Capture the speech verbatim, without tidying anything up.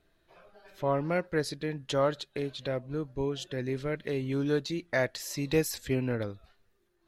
Former President George H W Bush delivered a eulogy at Seede's funeral.